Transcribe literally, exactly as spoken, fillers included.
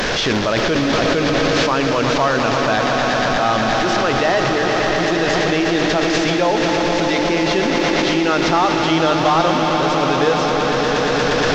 but I couldn't I couldn't find one far enough back. Um, this is my dad here. He's in his Canadian tuxedo for the occasion. Gene on top, Gene on bottom. That's what it is.